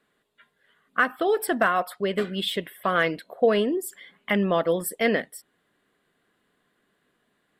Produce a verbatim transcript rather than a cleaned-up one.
I thought about whether we should find coins and models in it.